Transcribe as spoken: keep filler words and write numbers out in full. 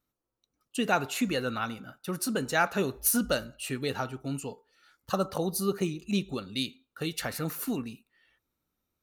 最大的区别在哪里呢？就是资本家他有资本去为他去工作，他的投资可以利滚利，可以产生复利，